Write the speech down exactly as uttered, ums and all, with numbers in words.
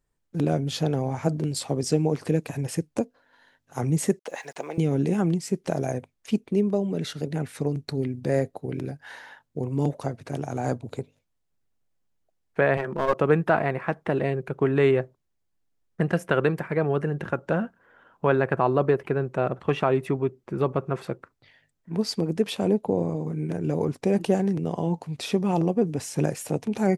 لا مش انا، هو حد من صحابي، زي ما قلت لك احنا ستة. عاملين ستة، احنا تمانية ولا ايه؟ عاملين ست العاب، في اتنين بقى هم اللي شغالين على الفرونت والباك وال... والموقع بتاع الالعاب وكده. فاهم. اه طب انت يعني حتى الان ككليه، انت استخدمت حاجه من المواد اللي انت خدتها، ولا كانت على الابيض كده انت بتخش على اليوتيوب وتظبط نفسك؟ بص ما اكدبش عليك، و- وإن لو قلت لك يعني ان اه كنت شبه على الابيض، بس لا استخدمت حاجات